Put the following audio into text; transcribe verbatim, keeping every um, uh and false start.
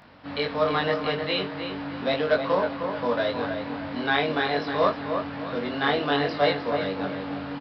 ए four minus ए three value रखो four आएगा, nine minus four sorry nine minus five four आएगा।